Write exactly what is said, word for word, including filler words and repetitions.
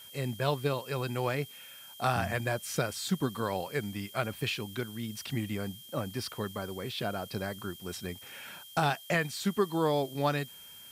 in Belleville, Illinois. Uh, and that's uh, Supergirl in the unofficial Goodreads community on, on Discord, by the way. Shout out to that group listening. Uh, and Supergirl wanted